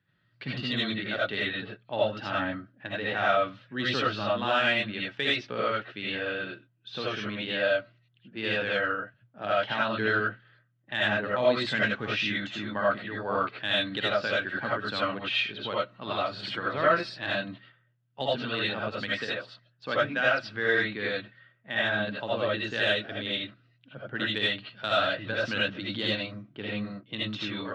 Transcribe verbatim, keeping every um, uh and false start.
continuing to be updated all the time, and they have resources online via Facebook, via social media, via their uh, calendar, and they're always trying to push you to market your work and get outside of your comfort zone, which is what allows us to grow as artists, and ultimately it helps us make sales. So I think that's very good. And although I did say I, I made a pretty big uh, investment at the beginning, getting into